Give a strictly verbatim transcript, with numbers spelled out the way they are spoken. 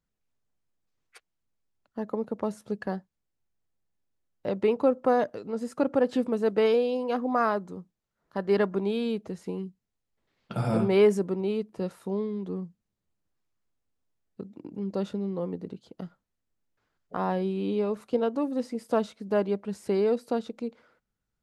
Ai, como que eu posso explicar? É bem corpora... Não sei se corporativo, mas é bem arrumado. Cadeira bonita, assim. A Aham. mesa bonita, fundo. Eu não tô achando o nome dele aqui. Ah. Aí eu fiquei na dúvida, assim, se tu acha que daria pra ser ou se tu acha que